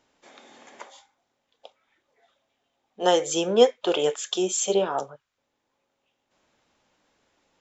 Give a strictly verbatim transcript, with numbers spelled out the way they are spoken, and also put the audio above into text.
найди мне турецкие сериалы